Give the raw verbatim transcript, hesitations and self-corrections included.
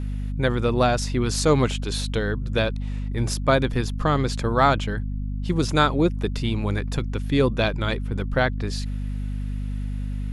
Nevertheless, he was so much disturbed that, in spite of his promise to Roger, he was not with the team when it took the field that night for the practice.